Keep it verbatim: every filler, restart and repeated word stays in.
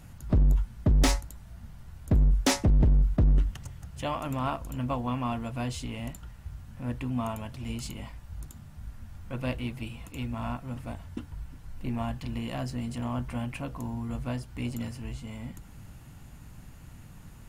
Chào anh má number one mà reverse here, number two mà mà delay here. Reverse A V, A mà reverse, B mà delay. As in, you know, trend track go reverse page in solution.